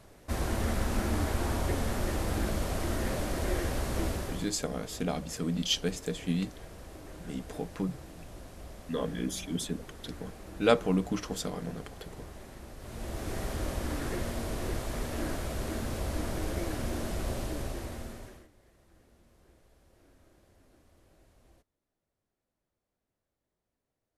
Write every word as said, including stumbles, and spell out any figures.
C'est l'Arabie Saoudite, je sais pas si t'as suivi, mais ils proposent. Non, mais c'est n'importe quoi. Là, pour le coup, je trouve ça vraiment n'importe quoi.